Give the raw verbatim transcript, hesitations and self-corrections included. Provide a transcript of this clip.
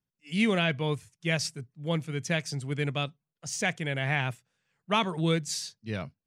you and I both guessed the one for the Texans within about a second and a half. Robert Woods. Yeah.